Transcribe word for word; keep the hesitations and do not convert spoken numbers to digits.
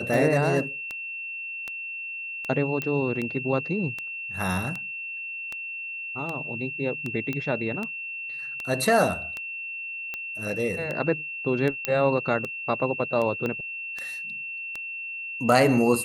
बताया अरे नहीं हाँ। जब। अरे वो जो रिंकी बुआ थी। हाँ। हाँ, उन्हीं की अब बेटी की शादी है ना। अच्छा। अरे ए, अबे तुझे गया होगा कार्ड, पापा को पता होगा, तूने। भाई मोस्ट